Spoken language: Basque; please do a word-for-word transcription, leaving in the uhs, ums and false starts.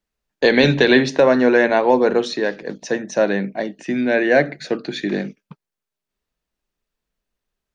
Hemen telebista baino lehenago Berroziak ertzaintzaren aitzindariak sortu ziren.